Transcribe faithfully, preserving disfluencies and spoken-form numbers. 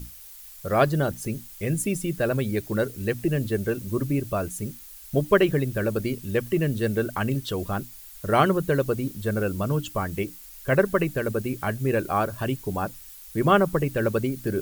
Rajnath Singh, NCC தலைமை இயக்குநர் lieutenant general Gurbir பால் சிங், முப்படைகளின் தளபதி லெப்டினன்ட் ஜெனரல் அனில் சௌஹான், ராணுவ தளபதி ஜெனரல் மனோஜ் பாண்டே, கடற்படை தளபதி அட்மிரல் ஆர் ஹரிகுமார், விமானப்படை தளபதி திரு